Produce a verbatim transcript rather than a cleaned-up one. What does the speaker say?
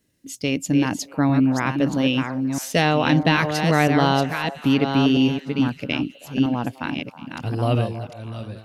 States, and that's growing rapidly. So I'm back to where I love B two B marketing. It's been a lot of fun. I love it. I love it.